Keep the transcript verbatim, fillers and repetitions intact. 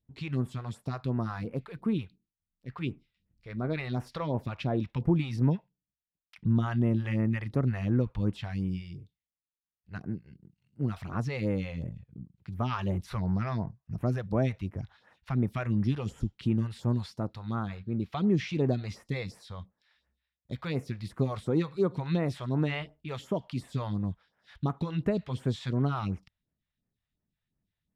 Chi non sono stato mai. E è qui, è qui che magari nella strofa c'hai il populismo, ma nel, nel ritornello poi c'hai una, una frase che vale, insomma, no? Una frase poetica. Fammi fare un giro su chi non sono stato mai, quindi fammi uscire da me stesso. E questo è il discorso. Io, io con me sono me, io so chi sono, ma con te posso essere un altro.